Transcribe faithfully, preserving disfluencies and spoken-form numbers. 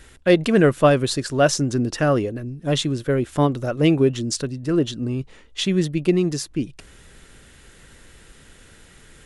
I had given her five or six lessons in Italian, and as she was very fond of that language and studied diligently, she was beginning to speak.